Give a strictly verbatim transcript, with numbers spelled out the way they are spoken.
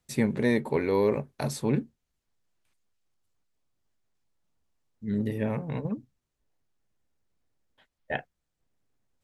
siempre de color azul. Ya. Ya.